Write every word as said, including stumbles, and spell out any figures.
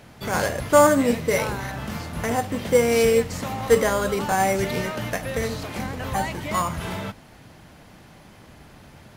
Got it. So let me sing. I have to say Fidelity by Regina Spektor. That's an awesome.